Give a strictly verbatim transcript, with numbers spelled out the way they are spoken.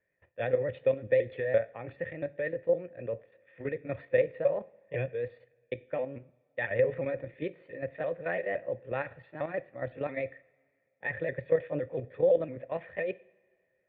Daardoor word je dan een beetje angstig in het peloton en dat voel ik nog steeds wel. Ja. Dus ik kan ja, heel veel met een fiets in het veld rijden op lage snelheid, maar zolang ik eigenlijk een soort van de controle moet afgeven,